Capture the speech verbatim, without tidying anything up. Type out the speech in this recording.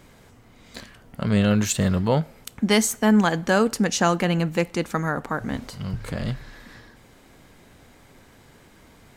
I mean, understandable. This then led, though, to Michelle getting evicted from her apartment. Okay.